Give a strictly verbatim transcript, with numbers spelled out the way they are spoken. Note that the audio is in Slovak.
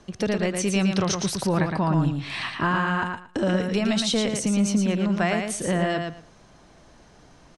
Niektoré veci viem trošku skôr ako oni. A e, viem ešte si myslím jednu vec. E,